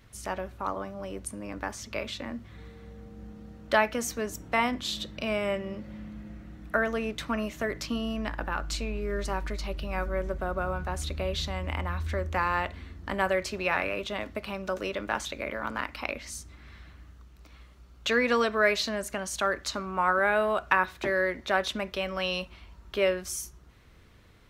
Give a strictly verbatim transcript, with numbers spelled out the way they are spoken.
instead of following leads in the investigation. Dicus was benched in early twenty thirteen, about two years after taking over the Bobo investigation, and after that, another T B I agent became the lead investigator on that case. Jury deliberation is going to start tomorrow after Judge McGinley gives